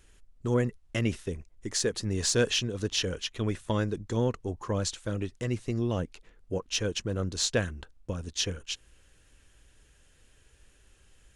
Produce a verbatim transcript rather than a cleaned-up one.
Nor in anything except in the assertion of the Church can we find that God or Christ founded anything like what churchmen understand by the Church.